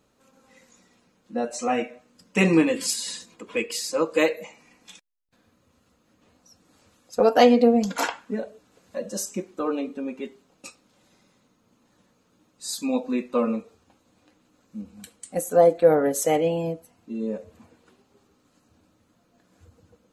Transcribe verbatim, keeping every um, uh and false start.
That's like ten minutes to fix. Okay. So what are you doing? Yeah, I just keep turning to make it smoothly turning. Mm-hmm. It's like you're resetting it. Yeah.